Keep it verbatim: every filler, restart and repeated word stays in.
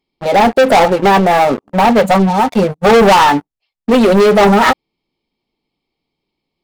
Vậy đó, chứ còn Việt Nam mà nói về văn hóa thì vô vàn. Ví dụ như văn hóa